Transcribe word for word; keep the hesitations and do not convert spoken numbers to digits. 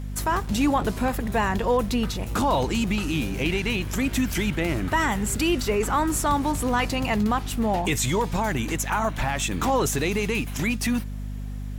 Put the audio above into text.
Do you want the perfect band or D J? Call E B E eight eight eight, three two three, band. Bands, D Js, ensembles, lighting, and much more. It's your party. It's our passion. Call us at eight eight eight, three two three